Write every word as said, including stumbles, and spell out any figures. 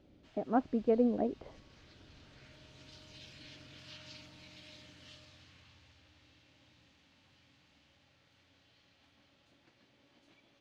It must be getting late.